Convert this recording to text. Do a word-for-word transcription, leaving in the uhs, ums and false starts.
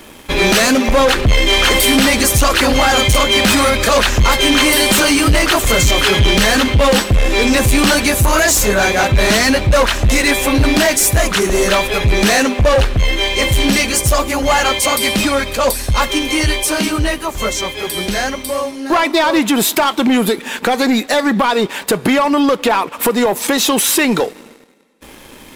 Boat. If you niggas talking while I'm talking pure coat, I can get it to you, nigga, fresh off the banana boat. And if you looking for that shit, I got the antidote. Get it from the Mexican, get it off the banana boat. If you niggas talking white, I'm talking pure coat, I can get it to you, nigga, fresh off the banana boat. Right now, I need you to stop the music, cause I need everybody to be on the lookout for the official single.